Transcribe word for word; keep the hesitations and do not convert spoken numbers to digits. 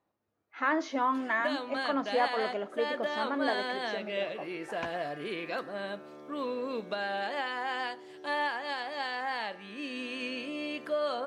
Han Seong-nam es conocida por lo que los críticos llaman la descripción de K-pop.